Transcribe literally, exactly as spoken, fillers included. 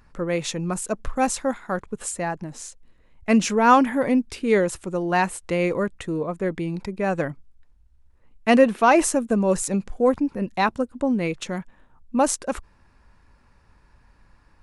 Separation must oppress her heart with sadness, and drown her in tears for the last day or two of their being together. And advice of the most important and applicable nature must of